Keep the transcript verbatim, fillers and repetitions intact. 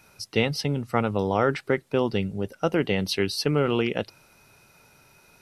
is dancing in front of a large brick building with other dancers similarly attired.